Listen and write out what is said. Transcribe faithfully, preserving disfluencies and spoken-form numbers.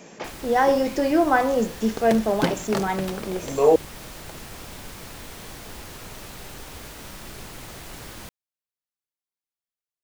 Yeah, you to you money is different from what I see money is. No.